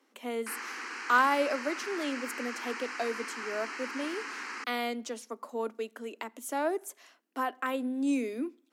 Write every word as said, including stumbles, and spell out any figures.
because I originally was going to take it over to Europe with me and just record weekly episodes, but I knew